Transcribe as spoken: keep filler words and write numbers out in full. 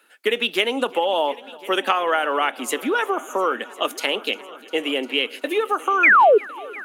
Going to be getting the ball for the Colorado Rockies. Have you ever heard of tanking in the N B A? Have you ever heard